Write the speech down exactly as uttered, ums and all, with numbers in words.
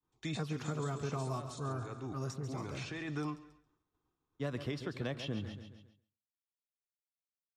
As we try to wrap it all up for our, our listeners out there. Yeah, the case for connection